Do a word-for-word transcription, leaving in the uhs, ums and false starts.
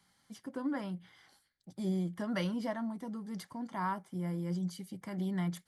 Acho também. E também gera muita dúvida de contrato, e aí a gente fica ali, né, tipo,